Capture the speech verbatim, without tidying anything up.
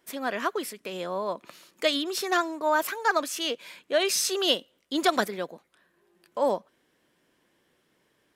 생활을 하고 있을 때예요. 그러니까 임신한 거와 상관없이 열심히 인정받으려고 어